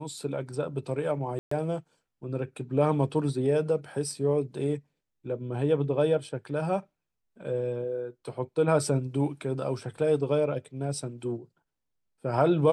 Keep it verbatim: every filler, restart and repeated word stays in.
نص الأجزاء بطريقة معينة، ونركب لها موتور زيادة بحيث يقعد إيه لما هي بتغير شكلها آه، تحط لها صندوق كده أو شكلها يتغير أكنها صندوق. فهل